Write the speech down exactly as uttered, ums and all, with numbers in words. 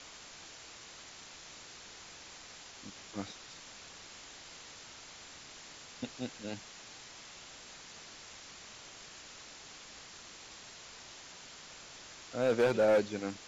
Nossa. Hum, hum, hum. Ah, é verdade, né?